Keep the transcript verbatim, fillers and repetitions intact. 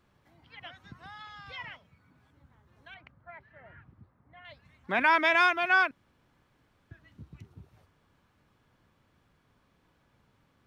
Man on, man on, man on!